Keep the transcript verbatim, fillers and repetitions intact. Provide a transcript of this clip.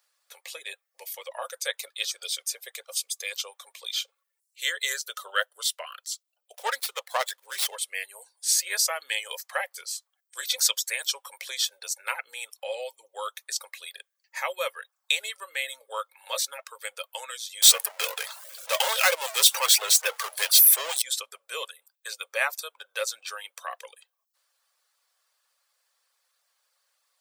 completed before the architect can issue the certificate of substantial completion. Here is the correct response. According to the Project Resource Manual, C S I Manual of Practice, reaching substantial completion does not mean all the work is completed. However, any remaining work must not prevent the owner's use of the building. The only item on this punch list that prevents full use of the building is the bathtub that doesn't drain properly.